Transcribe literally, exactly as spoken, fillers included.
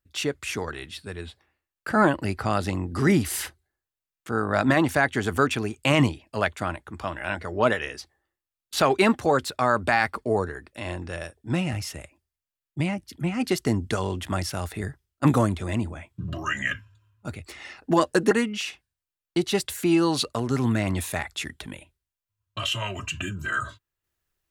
chip shortage that is currently causing grief for uh, manufacturers of virtually any electronic component. I don't care what it is. So imports are back ordered. And uh, may I say, may I, may I just indulge myself here? I'm going to anyway. Bring it. Okay. Well, the bridge, it just feels a little manufactured to me. I saw what you did there.